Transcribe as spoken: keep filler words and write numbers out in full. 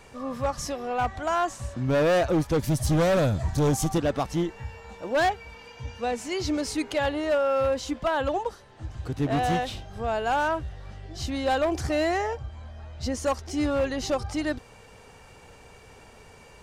Vous voir sur la place. Bah ouais, au Stock Festival, toi aussi t'es de la partie. Ouais, vas-y, je me suis calé, euh, je suis pas à l'ombre. Côté boutique. Euh, voilà, je suis à l'entrée, j'ai sorti euh, les shorties, les...